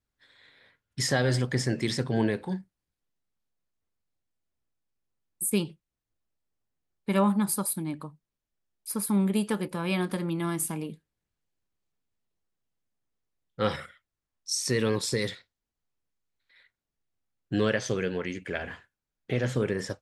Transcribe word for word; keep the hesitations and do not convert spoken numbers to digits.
¿Y sabes lo que es sentirse como un eco? Sí, pero vos no sos un eco. Sos un grito que todavía no terminó de salir. Ah, ser o no ser. No era sobre morir, Clara. Era sobre desaparecer.